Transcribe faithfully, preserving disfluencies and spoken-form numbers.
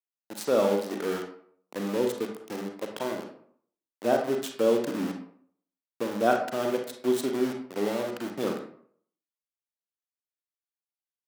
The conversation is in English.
themselves the earth, and most of them upon it. That which fell to eat, from that time exclusively belonged to him.